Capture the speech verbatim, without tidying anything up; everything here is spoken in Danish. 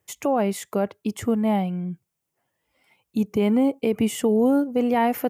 historisk godt i turneringen. I denne episode vil jeg fortælle